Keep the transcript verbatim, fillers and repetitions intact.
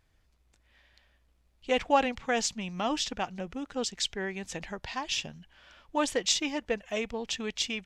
Yet what impressed me most about Nobuko's experience and her passion was that she had been able to achieve